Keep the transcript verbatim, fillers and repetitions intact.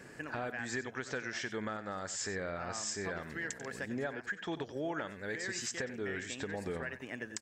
a abusé. Donc le stage de Shadowman, hein, assez, assez euh, linéaire, mais plutôt drôle, avec ce système de justement de